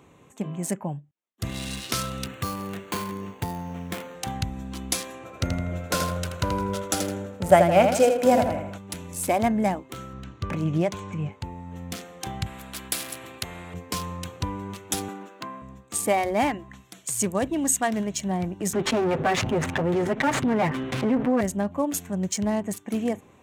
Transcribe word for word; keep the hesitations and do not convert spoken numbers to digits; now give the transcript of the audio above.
языком. Занятие первое. Сәлемләү. Приветствие. Сәлем. Сегодня мы с вами начинаем изучение башкирского языка с нуля. Любое знакомство начинается с привет.